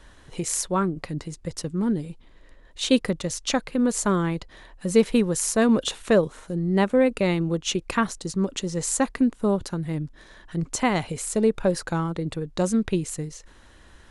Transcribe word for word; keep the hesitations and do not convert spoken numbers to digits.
his swank and his bit of money, she could just chuck him aside as if he was so much filth, and never again would she cast as much as a second thought on him and tear his silly postcard into a dozen pieces.